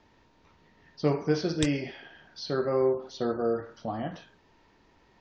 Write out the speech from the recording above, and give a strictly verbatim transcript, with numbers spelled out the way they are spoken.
So this is the Servo server client.